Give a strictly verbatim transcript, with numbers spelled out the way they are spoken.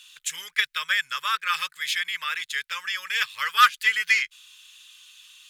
છું કે તમે નવા ગ્રાહક વિશેની મારી ચેતવણીઓને હળવાશથી લીધી.